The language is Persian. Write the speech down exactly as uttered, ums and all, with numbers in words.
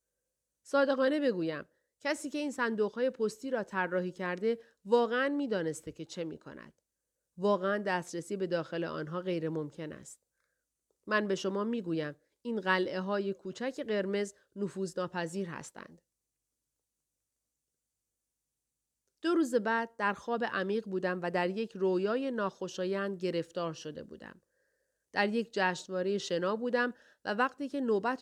صادقانه بگویم، کسی که این صندوق‌های پستی را طراحی کرده واقعاً می‌دانسته که چه می‌کند. واقعاً دسترسی به داخل آنها غیر ممکن است. من به شما می‌گویم این قلعه‌های کوچک قرمز نفوذناپذیر هستند. دو روز بعد در خواب عمیق بودم و در یک رویای ناخوشایند گرفتار شده بودم. در یک جشنواره شنا بودم و وقتی که نوبت